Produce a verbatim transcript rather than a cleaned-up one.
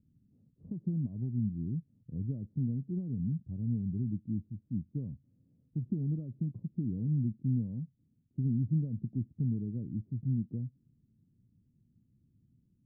소수의 마법인지 어제 아침과는 또 다른 바람의 온도를 느끼실 수 있죠. 혹시 오늘 아침 커피의 여운을 느끼며 지금 이 순간 듣고 싶은 노래가 있으십니까?